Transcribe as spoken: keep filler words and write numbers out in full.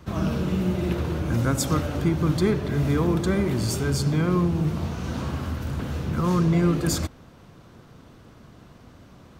And that's what people did in the old days. There's no, no new disc.